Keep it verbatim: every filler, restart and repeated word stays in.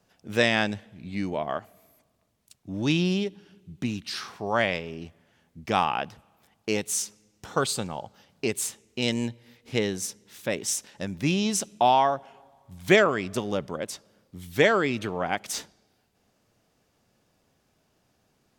than you are. We betray God. It's personal. It's in his face. And these are very deliberate, very direct,